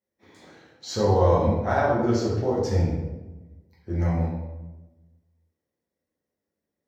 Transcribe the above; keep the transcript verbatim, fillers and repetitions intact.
So um, I have a good support team, you know.